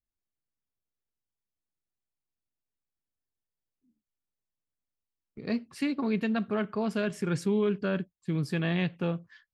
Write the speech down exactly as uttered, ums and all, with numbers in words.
Eh, sí, como que intentan probar cosas, a ver si resulta, a ver si funciona esto.